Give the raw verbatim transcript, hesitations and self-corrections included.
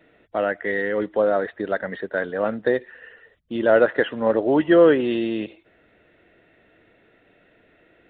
para que hoy pueda vestir la camiseta del Levante. Y la verdad es que es un orgullo y